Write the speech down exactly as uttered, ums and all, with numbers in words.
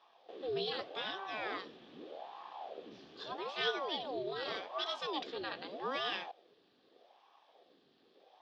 หนูไม่อยากตั้งอ่ะเขาเป็นใครยังไม่รู้อ่ะไม่ได้สนิทขนาดนั้นด้วยอ่ะ